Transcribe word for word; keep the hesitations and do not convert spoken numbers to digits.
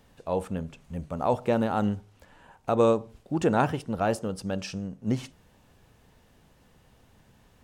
aufnimmt, nimmt man auch gerne an. Aber gute Nachrichten reißen uns Menschen nicht